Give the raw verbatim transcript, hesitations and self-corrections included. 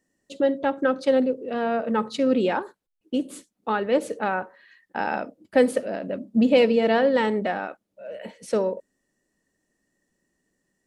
management of nocturnal, uh, nocturia, it's always uh, uh, cons uh, the behavioral and uh, so